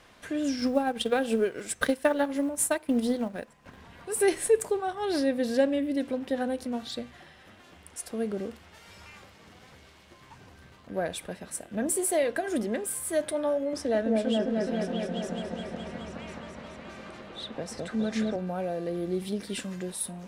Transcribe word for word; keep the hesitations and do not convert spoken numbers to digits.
plus jouable. Je sais pas, je, je préfère largement ça qu'une ville en fait. C'est trop marrant, j'avais jamais vu des plans de piranha qui marchaient. C'est trop rigolo. Ouais, je préfère ça. Même si c'est, comme je vous dis, même si ça tourne en rond, c'est la même chose. Je sais pas, c'est too much pour moi, là, les, les villes qui changent de centre.